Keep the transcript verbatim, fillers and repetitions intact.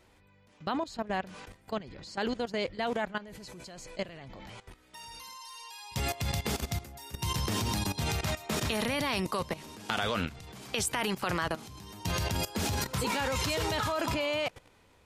Vamos a hablar con ellos. Saludos de Laura Hernández, escuchas Herrera en COPE. Herrera en COPE. Aragón. Estar informado. Y claro, ¿quién mejor que